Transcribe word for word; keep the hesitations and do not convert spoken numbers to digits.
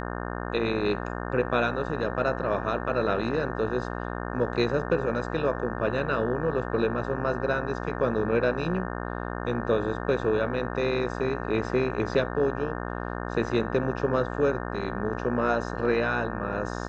eh, preparándose ya para trabajar, para la vida. Entonces, como que esas personas que lo acompañan a uno, los problemas son más grandes que cuando uno era niño. Entonces, pues obviamente ese, ese, ese apoyo se siente mucho más fuerte, mucho más real, más